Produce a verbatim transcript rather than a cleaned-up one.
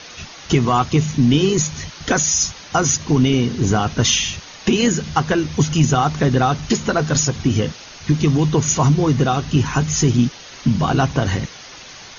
कि वाकिफ नेस्त कस अज कुने जातश, तेज अकल उसकी जात का इदराक किस तरह कर सकती है, क्योंकि वो तो फहमो इदराक की हद से ही बालातर है।